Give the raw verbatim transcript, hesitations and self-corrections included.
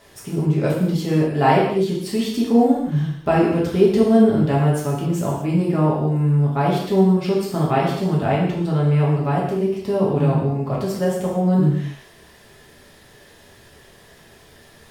Es ging um die öffentliche leibliche Züchtigung mhm. bei Übertretungen. Und damals war, ging es auch weniger um Reichtum, Schutz von Reichtum und Eigentum, sondern mehr um Gewaltdelikte oder um Gotteslästerungen. Mhm.